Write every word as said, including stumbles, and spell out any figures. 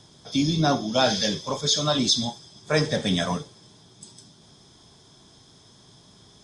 Partido inaugural del profesionalismo frente a Peñarol.